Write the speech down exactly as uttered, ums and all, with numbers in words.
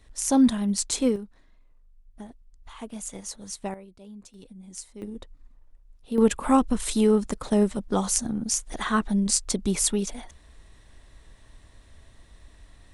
Sometimes, too, but Pegasus was very dainty in his food. He would crop a few of the clover blossoms that happened to be sweetest.